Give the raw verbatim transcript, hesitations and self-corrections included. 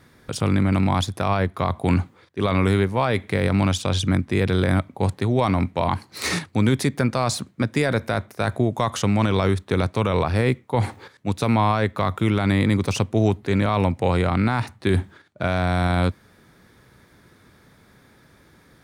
Se oli nimenomaan sitä aikaa, kun tilanne oli hyvin vaikea ja monessa asiassa mentiin edelleen kohti huonompaa. Mutta nyt sitten taas me tiedetään, että tämä Q kaksi on monilla yhtiöillä todella heikko, mutta samaan aikaan kyllä, niin, niin kuin tuossa puhuttiin, niin aallonpohja on nähty. Ää,